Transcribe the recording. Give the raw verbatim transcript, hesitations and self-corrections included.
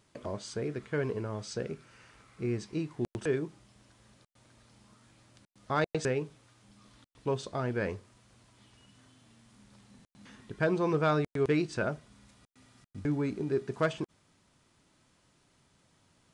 R C, the current in R C, is equal to I C plus I B. Depends on the value of beta. Do we? The, the question